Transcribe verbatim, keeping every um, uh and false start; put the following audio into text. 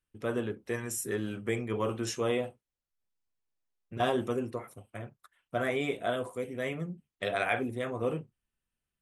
البادل، التنس، البنج برضو شويه. لا البادل تحفه، فاهم. فانا ايه، انا واخواتي دايما الالعاب اللي فيها مضارب